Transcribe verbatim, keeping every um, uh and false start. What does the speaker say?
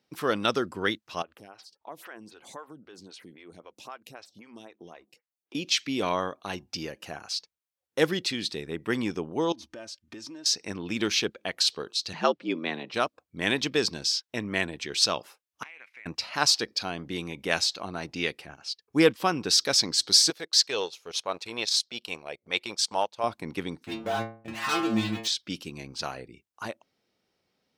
For another great podcast, our friends at Harvard Business Review have a podcast you might like, H B R IdeaCast. Every Tuesday, they bring you the world's best business and leadership experts to help you manage up, manage a business, and manage yourself. I had a fantastic time being a guest on IdeaCast. We had fun discussing specific skills for spontaneous speaking, like making small talk and giving feedback, and how to manage speaking anxiety. I